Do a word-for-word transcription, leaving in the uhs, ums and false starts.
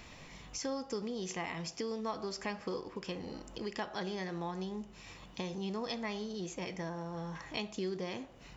So to me it's like I'm still not those kind who who can wake up early in the morning. And you know N I E is at the N T U there,